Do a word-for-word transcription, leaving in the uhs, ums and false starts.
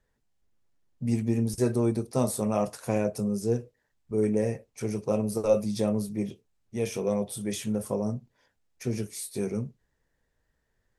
Birbirimize doyduktan sonra artık hayatımızı böyle çocuklarımıza adayacağımız bir yaş olan otuz beşimde falan çocuk istiyorum.